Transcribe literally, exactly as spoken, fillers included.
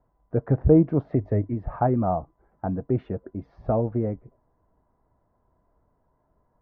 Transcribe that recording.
The cathedral city is Hamar and the bishop is Solveig.